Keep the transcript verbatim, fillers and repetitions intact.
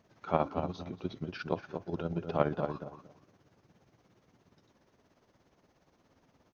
Chaos gibt es mit Stoff oder Metall.